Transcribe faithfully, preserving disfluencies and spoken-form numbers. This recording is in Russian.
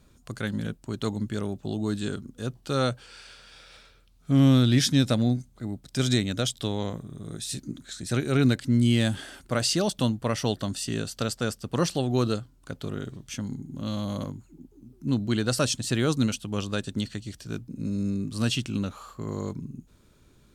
по крайней мере, по итогам первого полугодия, это э, лишнее тому как бы, подтверждение, да, что как сказать, рынок не просел, что он прошел там все стресс-тесты прошлого года, которые, в общем, э, ну, были достаточно серьезными, чтобы ожидать от них каких-то м, значительных э,